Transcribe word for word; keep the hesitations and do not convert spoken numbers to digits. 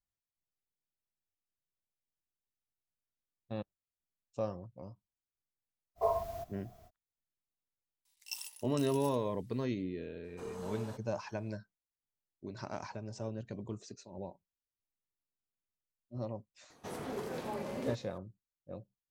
مم. فاهمك اه. مم. عموما يابا ربنا ي- ينولنا كده احلامنا، ونحقق احلامنا سوا ونركب الجولف ستة مع بعض. يا رب. ماشي يا عم. يلا.